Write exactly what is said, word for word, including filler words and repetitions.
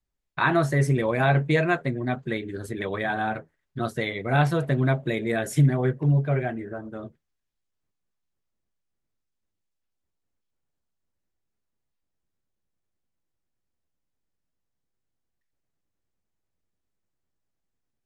Ah, no sé, si le voy a dar pierna, tengo una playlist, o si le voy a dar, no sé, brazos, tengo una playlist, así me voy como que organizando.